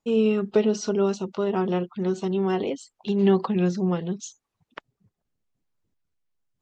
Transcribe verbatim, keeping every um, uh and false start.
Eh, pero solo vas a poder hablar con los animales y no con los humanos.